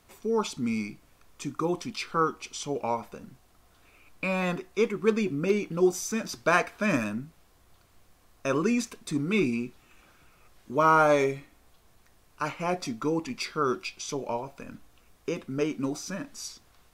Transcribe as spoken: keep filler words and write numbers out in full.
forced me to go to church so often. And it really made no sense back then, at least to me, why I had to go to church so often. It made no sense.